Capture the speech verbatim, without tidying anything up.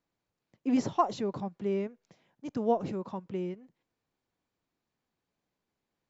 If it's hot she will complain need to walk she will complain